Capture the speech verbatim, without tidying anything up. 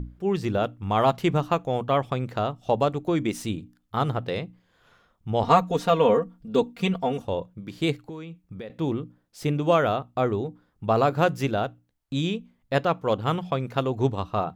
পুৰ জিলাত মাৰাঠী ভাষা কওঁতাৰ সংখ্যা সবাতোকৈ বেছি, আনহাতে মহাকোশালৰ দক্ষিণ অংশ, বিশেষকৈ বেতুল, চিন্দৱাৰা আৰু বালাঘাট জিলাত ই এটা প্ৰধান সংখ্যালঘু ভাষা।